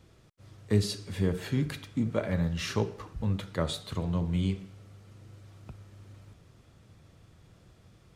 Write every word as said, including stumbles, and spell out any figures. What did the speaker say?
Es verfügt über einen Shop und Gastronomie.